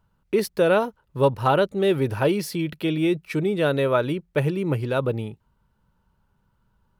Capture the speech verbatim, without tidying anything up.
इस तरह वह भारत में विधायी सीट के लिए चुनी जाने वाली पहली महिला बनीं।